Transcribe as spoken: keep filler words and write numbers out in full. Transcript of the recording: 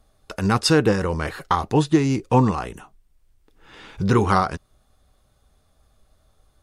na cé dé romech a později online. Druhá